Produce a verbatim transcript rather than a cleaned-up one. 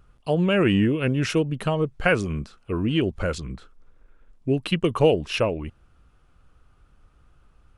I'll marry you and you shall become a peasant, a real peasant. We'll keep a colt, shall we?